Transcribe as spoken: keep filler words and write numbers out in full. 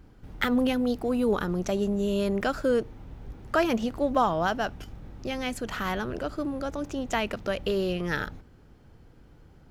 อ่ะมึงยังมีกูอยู่อ่ะมึงใจเย็นๆก็คือก็อย่างที่กูบอกว่าแบบยังไงสุดท้ายแล้วมันก็คือมึงก็ต้องจริงใจกับตัวเองอ่ะ